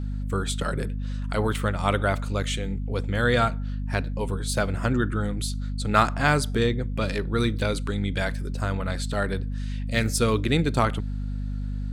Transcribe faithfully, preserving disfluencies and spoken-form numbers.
first started. I worked for an autograph collection with Marriott, had over seven hundred rooms, so not as big, but it really does bring me back to the time when I started. And so getting to talk to